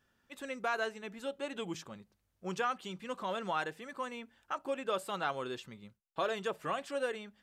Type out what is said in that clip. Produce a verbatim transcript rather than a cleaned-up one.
میتونین بعد از این اپیزود برید و گوش کنید. اونجا هم کینگپین رو کامل معرفی میکنیم، هم کلی داستان در موردش میگیم. حالا اینجا فرانک رو داریم